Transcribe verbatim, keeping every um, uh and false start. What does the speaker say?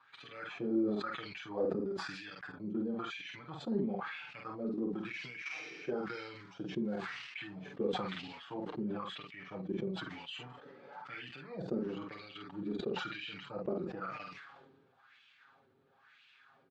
która się zakończyła, ta decyzja tym, że nie weszliśmy do Sejmu. Natomiast zdobyliśmy siedem przecinek pięć procent głosów, milion sto pięćdziesiąt tysięcy głosów. I to nie jest tak, że dwudziestotrzy tysięczna partia,